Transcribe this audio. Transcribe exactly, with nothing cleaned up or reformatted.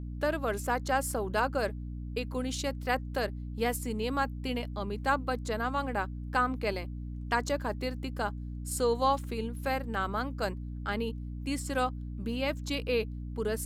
त्र्यात्तर वर्साच्या सौदागर एकुणीशें त्र्यात्तर ह्या सिनेमांत तिणें अमिताभ बच्चना वांगडा काम केलें, ताचे खातीर तिका सवो फिल्मफेअर नामांकन आनी तिसरो बीएफजेए पुरस्कार